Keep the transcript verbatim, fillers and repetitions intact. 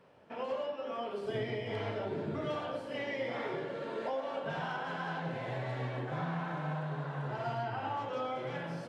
Oh, we're gonna sing, we're gonna sing all night and night.